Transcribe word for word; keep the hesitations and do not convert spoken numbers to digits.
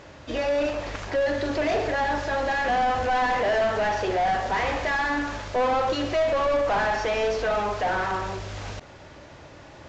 Que toutes les fleurs sont dans leur valeur, voici le printemps, oh qui fait beau passer son temps.